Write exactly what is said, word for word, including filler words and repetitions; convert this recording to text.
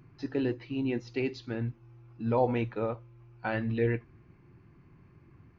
Classical Athenian statesman, lawmaker, and lyricist.